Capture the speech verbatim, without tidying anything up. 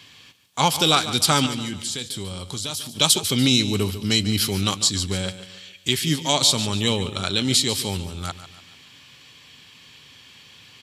After like the time when you'd said to her, because that's that's what for me would have made me feel nuts, is where if you've asked someone, yo, like, let me see your phone, man, like,